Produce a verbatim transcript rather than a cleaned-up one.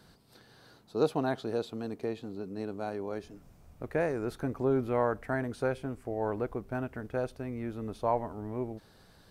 So this one actually has some indications that need evaluation. Okay, this concludes our training session for liquid penetrant testing using the solvent removal.